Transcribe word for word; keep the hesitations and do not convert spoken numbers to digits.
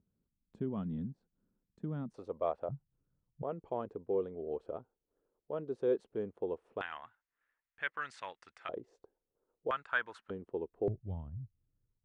two onions, two ounces of butter, one pint of boiling water, one dessert spoonful of flour, pepper and salt to taste, one tablespoonful of port wine,